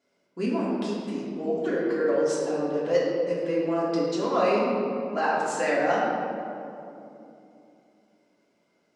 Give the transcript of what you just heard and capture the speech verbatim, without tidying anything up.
We won't keep the older girls out of it if they want to join, laughed Sarah.